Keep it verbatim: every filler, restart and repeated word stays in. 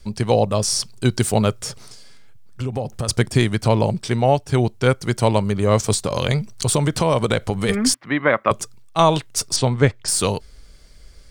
till vardags utifrån ett globalt perspektiv. Vi talar om klimathotet, vi talar om miljöförstöring. Och som vi tar över det på växt, mm. vi vet att allt som växer